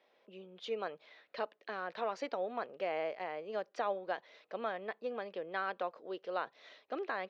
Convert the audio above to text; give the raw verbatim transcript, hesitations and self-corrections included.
原住民及啊托勒斯島民嘅誒呢個週㗎，咁啊英文叫 Nardok Week 啦。咁但係